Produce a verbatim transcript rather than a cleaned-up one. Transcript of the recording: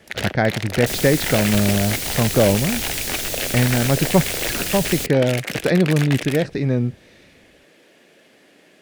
Ik ga kijken of ik backstage kan, uh, kan komen. En, uh, maar toen kwam, kwam ik uh, op de een of andere manier terecht in een,